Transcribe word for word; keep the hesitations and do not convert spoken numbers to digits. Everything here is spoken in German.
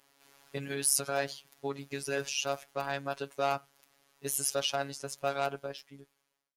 In Österreich, wo die Gesellschaft beheimatet war, ist es wahrscheinlich das Paradebeispiel.